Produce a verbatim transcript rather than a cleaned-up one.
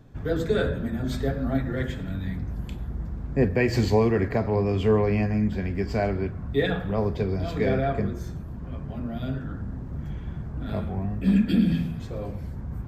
But it was good. I mean, it was a step in the right direction, I think. He had bases loaded a couple of those early innings, and he gets out of it yeah. relatively well, we got out with what, one run or a couple uh, runs. So.